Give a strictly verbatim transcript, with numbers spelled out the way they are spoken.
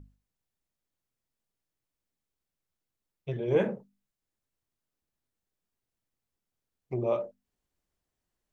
الايه؟ لا.